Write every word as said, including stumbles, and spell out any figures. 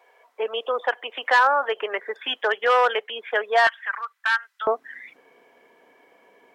emito un certificado de que necesito yo, Leticia Ollar, Cerró tanto,